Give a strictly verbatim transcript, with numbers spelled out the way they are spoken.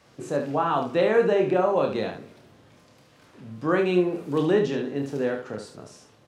He said, wow, there they go again, bringing religion into their Christmas.